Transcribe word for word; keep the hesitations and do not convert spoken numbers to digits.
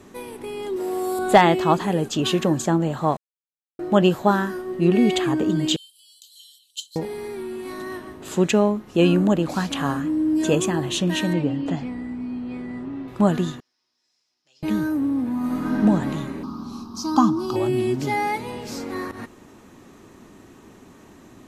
在淘汰了几十种香味后，茉莉花与绿茶的印制，福州也与茉莉花茶结下了深深的缘分。茉莉美丽，茉莉淡泊名利。